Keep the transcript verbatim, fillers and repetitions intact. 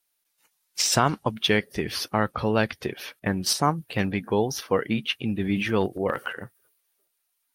Some objectives are collective, and some can be goals for each individual worker.